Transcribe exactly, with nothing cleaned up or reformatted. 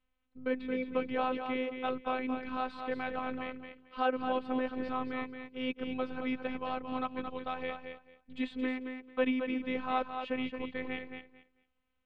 بجلی بگیال کے الپائن گھاس کے میدان میں ہر موسم خزاں میں ایک مذہبی تہوار منعقد ہوتا ہے جس میں قریبی دیہات شریک ہوتے ہیں۔